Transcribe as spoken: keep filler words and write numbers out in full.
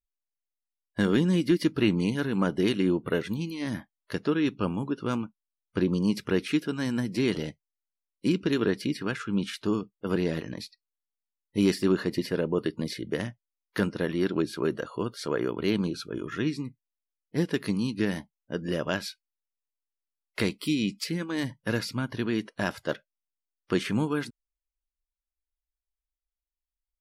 Вы найдете примеры, модели и упражнения, которые помогут вам применить прочитанное на деле и превратить вашу мечту в реальность. Если вы хотите работать на себя, контролировать свой доход, свое время и свою жизнь, эта книга для вас. Какие темы рассматривает автор? Почему важно